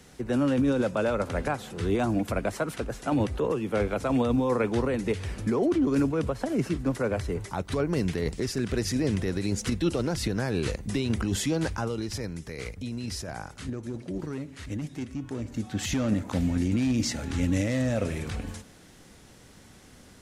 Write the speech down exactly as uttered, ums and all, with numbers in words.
que tenerle miedo a la palabra fracaso, digamos, fracasar, fracasamos todos y fracasamos de modo recurrente. Lo único que no puede pasar es decir no fracasé. Actualmente es el presidente del Instituto Nacional de Inclusión Adolescente, INISA. Lo que ocurre en este tipo de instituciones como el INISA, el I N R,